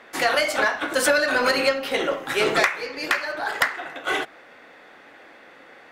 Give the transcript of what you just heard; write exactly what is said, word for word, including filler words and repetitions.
कर रहे थे ना तो सबसे पहले मेमोरी गेम खेल लो, गेम का गेम भी हो जाता।